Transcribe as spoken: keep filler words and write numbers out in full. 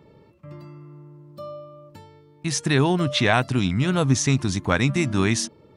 Estreou no teatro em mil novecentos e quarenta e dois,